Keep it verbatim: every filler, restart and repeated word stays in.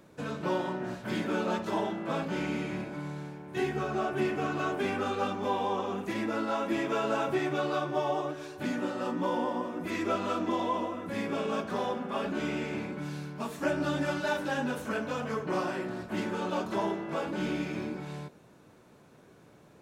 Vive la compagnie, vive la, vive la, vive l'amor, vive la, vive la, vive l'amor, vive l'amor, vive l'amor, vive la compagnie. A friend on your left and a friend on your right, vive la compagnie.